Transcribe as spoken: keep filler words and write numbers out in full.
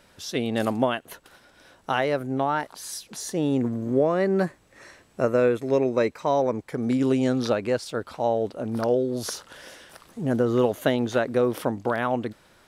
seen in a month. I have not seen one of those little, they call them chameleons, I guess they're called anoles. You know, those little things that go from brown to